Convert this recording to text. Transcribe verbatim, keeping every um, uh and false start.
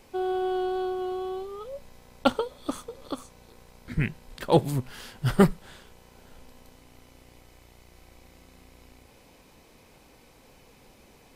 Kaufen.